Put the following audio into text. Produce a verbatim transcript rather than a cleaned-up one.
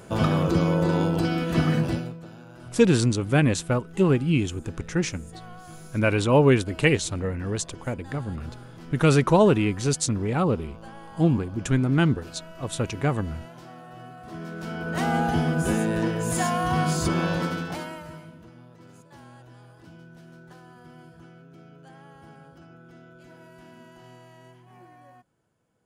Citizens of Venice felt ill at ease with the patricians, and that is always the case under an aristocratic government, because equality exists in reality only between the members of such a government.